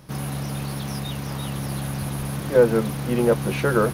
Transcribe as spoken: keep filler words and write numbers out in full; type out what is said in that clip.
You guys are eating up the sugar.